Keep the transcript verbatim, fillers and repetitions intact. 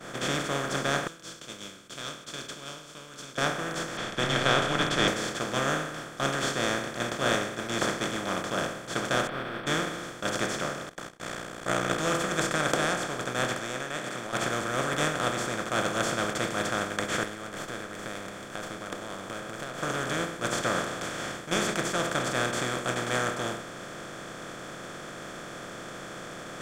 many forwards and backwards? Can you count to twelve forwards and backwards? Then you have what it takes to learn, understand, and play the music that you want to play. So without further ado, let's get started. Right, I'm going to blow through this kind of fast, but with the magic of the internet, you can watch it over and over again. Obviously, in a private lesson, I would take my time to make sure you understood everything as we went along. But without further ado, let's start. Music itself comes down to a numerical